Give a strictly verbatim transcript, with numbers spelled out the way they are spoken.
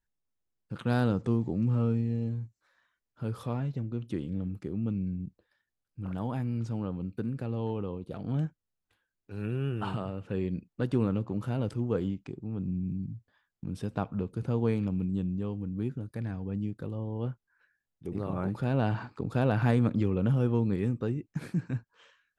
Thật ra là tôi cũng hơi hơi khoái trong cái chuyện là kiểu mình mình nấu ăn xong rồi mình tính calo đồ chổng á. Ừm, Ờ, thì nói chung là nó cũng khá là thú vị, kiểu mình mình sẽ tập được cái thói quen là mình nhìn vô mình biết là cái nào bao nhiêu calo á, đúng thì cũng rồi. cũng khá là cũng khá là hay, mặc dù là nó hơi vô nghĩa một tí.